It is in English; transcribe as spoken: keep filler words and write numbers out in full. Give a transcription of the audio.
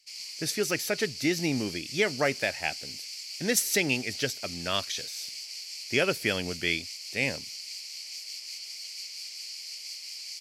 This feels like such a Disney movie. Yeah, right, that happened. And this singing is just obnoxious. The other feeling would be, damn,